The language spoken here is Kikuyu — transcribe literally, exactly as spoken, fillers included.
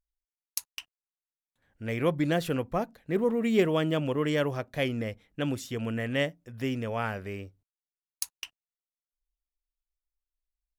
Nairobi National Park nĩruo rũriĩ rwa nyamũ rũrĩa rũhakaine na mũciĩ mũnene thĩinĩ wa thĩ.